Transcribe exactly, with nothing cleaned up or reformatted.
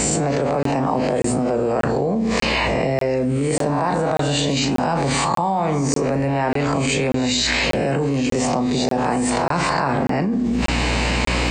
metrowałem operę z Nowego Jorku. Jestem bardzo, bardzo szczęśliwa, bo w końcu będę miała wielką przyjemność również wystąpić dla Państwa w Carmen.